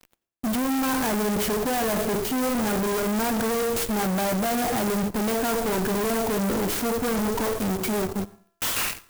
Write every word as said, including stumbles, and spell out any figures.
Juma alimchukua rafikiye na Bi Margaret na baadaye alimpeleka kuogelea kwenye ufukwe huko Antigua.